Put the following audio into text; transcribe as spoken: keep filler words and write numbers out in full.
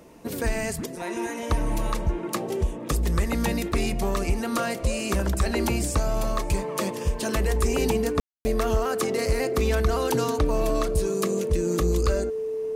Fast. There's been many, many people in the mighty. I'm telling me so. Okay, okay. Can't let the teen in the in my heart, in the egg, me I don't know what to do. Uh.